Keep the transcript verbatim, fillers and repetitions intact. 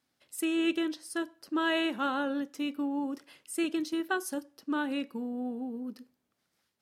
Segerns sötma är alltid god, segerns ljuva sötma är god.